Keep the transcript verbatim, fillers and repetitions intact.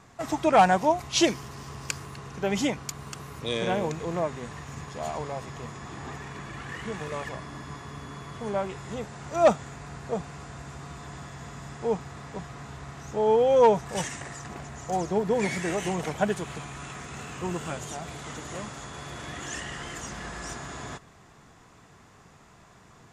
속도를 안 하고 힘, 그 다음에 힘, 예. 그 다음에 올라가게. 자, 올라가줄게. 힘 올라가서 힘 올라가게. 힘. 어, 어, 오, 오, 오, 오, 오, 너무 너무 높은데 이거 너무 높아. 반대쪽도 너무 높아요. 자, 이쪽도.